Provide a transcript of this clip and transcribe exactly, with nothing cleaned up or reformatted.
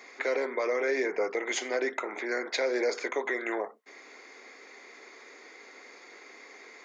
Karen balorei eta etorkizunari konfidantza adierazteko keinua.